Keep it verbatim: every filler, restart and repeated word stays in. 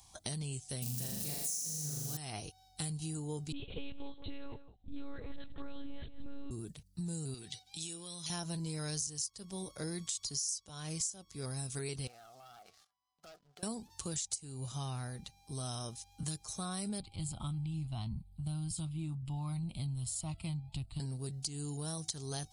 anything that gets in your way, and you will be able to. You're in a brilliant mood. Mood. You will have an irresistible urge to spice up your everyday life. But don't push too hard. Love. The climate is uneven. Those of you born in the second decan would do well to let